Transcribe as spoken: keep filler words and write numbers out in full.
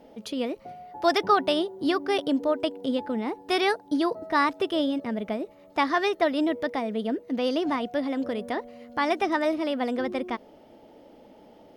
நிகழ்ச்சியில் புதுக்கோட்டை யூகே இம்போர்டெக் இயக்குனர் திரு யு கார்த்திகேயன் அவர்கள் தகவல் தொழில்நுட்ப கல்வியும் வேலை வாய்ப்புகளும் குறித்து பல தகவல்களை வழங்குவதற்காக